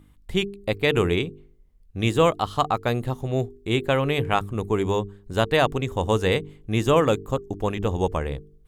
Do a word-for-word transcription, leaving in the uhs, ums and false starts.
ঠিক একেদৰেই, নিজৰ আশা-আকাংক্ষাসমূহ এই কাৰণেই হ্ৰাস নকৰিব যাতে আপুনি সহজে নিজৰ লক্ষ্যত উপনীত হ'ব পাৰে।